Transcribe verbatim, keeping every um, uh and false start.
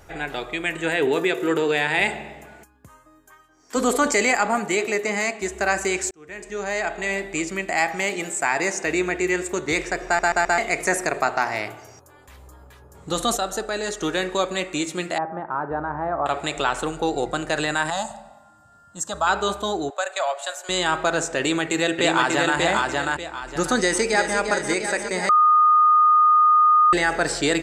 अपना डॉक्यूमेंट जो है वो भी अपलोड हो गया है। तो दोस्तों चलिए अब हम देख लेते हैं किस तरह से एक स्टूडेंट जो है अपने टीचमेंट ऐप में इन सारे स्टडी मटेरियल्स को देख सकता है, एक्सेस कर पाता है। दोस्तों सबसे पहले स्टूडेंट को अपने टीचमेंट ऐप में आ जाना है और अपने क्लासरूम को ओपन कर लेना है। इसके बाद दोस्तों ऊपर के ऑप्शंस में यहाँ पर स्टडी मटेरियल पे आ जाना है आ जाना है दोस्तों जैसे कि आप यहाँ पर देख सकते हैं यहाँ पर शेयर